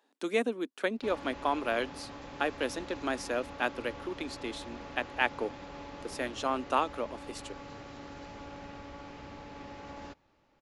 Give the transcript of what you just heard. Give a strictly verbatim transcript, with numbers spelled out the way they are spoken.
Together with twenty of my comrades, I presented myself at the recruiting station at ACO, the Saint Jean d'Acre of history.